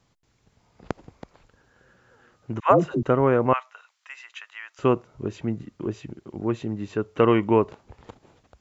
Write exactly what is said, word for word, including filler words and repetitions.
двадцать второе марта тысяча девятьсот восемьдесят второй год